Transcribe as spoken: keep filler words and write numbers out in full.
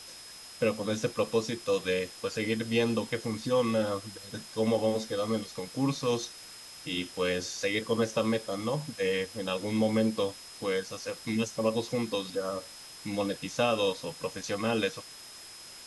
pero con este propósito de pues seguir viendo qué funciona, ver cómo vamos quedando en los concursos y pues seguir con esta meta, ¿no? De en algún momento pues hacer unos trabajos juntos ya monetizados o profesionales